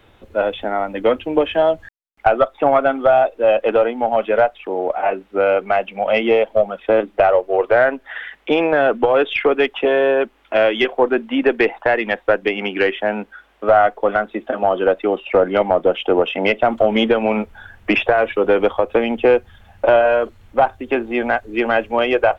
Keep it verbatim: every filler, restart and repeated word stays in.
شنوندگانتون باشم. از وقتی که اومدن و اداره مهاجرت رو از مجموعه هوم افرز در آوردن، این باعث شده که یه خورده دید بهتری نسبت به ایمیگریشن و کلا سیستم مهاجرتی استرالیا ما داشته باشیم. یکم امیدمون بیشتر شده به خاطر اینکه وقتی که زیر, ن... زیر مجموعه دفتر